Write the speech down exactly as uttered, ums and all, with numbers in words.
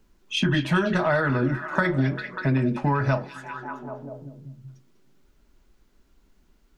She returned to Ireland pregnant and in poor health.